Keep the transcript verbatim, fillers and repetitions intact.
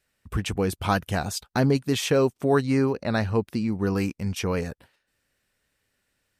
Preacher Boys podcast. I make this show for you, and I hope that you really enjoy it.